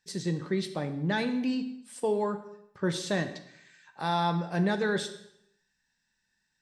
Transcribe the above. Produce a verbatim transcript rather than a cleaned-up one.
This is increased by ninety-four percent. Um, another